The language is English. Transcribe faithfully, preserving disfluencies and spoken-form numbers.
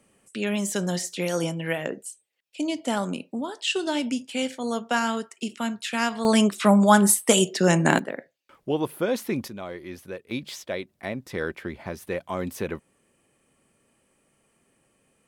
experience on Australian roads. Can you tell me, what should I be careful about if I'm traveling from one state to another? Well, the first thing to know is that each state and territory has their own set of